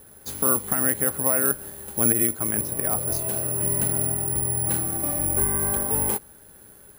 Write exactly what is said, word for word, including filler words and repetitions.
for primary care provider when they do come into the office.